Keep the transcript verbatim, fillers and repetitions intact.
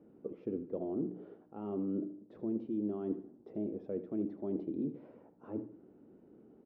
what should have gone. Um, twenty nineteen, sorry, twenty twenty. I